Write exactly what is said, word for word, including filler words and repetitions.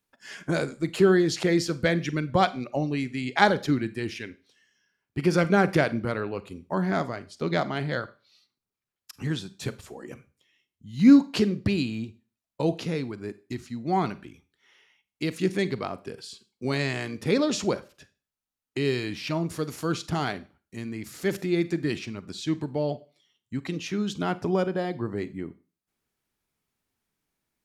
Uh, the Curious Case of Benjamin Button, only the Attitude Edition, because I've not gotten better looking. Or have I? Still got my hair. Here's a tip for you. You can be okay with it if you want to be. If you think about this, when Taylor Swift is shown for the first time in the fifty-eighth edition of the Super Bowl, you can choose not to let it aggravate you.